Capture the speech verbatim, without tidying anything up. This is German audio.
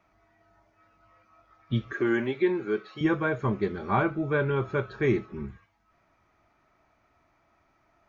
Die Königin wird hierbei vom Generalgouverneur vertreten.